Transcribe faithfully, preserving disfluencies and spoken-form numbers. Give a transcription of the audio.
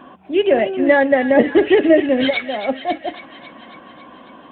You do it. No, no, no, no, no, no, no, no.